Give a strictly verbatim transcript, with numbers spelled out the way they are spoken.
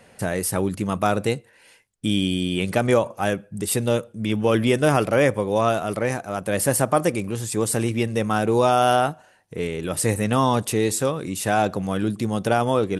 esa, esa última parte. Y en cambio, al- yendo, vi- volviendo es al revés, porque vos al revés atravesás esa parte que incluso si vos salís bien de madrugada, eh, lo haces de noche, eso, y ya como el último tramo, que